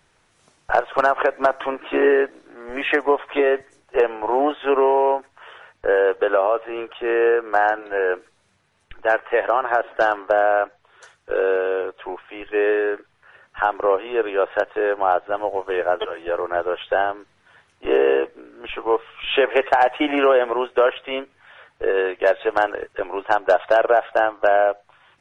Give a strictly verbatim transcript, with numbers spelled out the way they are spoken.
عرض کنم خدمتتون که میشه گفت که امروز رو به لحاظ این که من در تهران هستم و توفیق همراهی ریاست معظم قوه قضاییه رو نداشتم، یه میشه گفت شبه تعطیلی رو امروز داشتیم، گرچه من امروز هم دفتر رفتم و